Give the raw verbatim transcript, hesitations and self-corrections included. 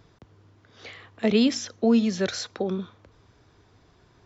риз уизерспун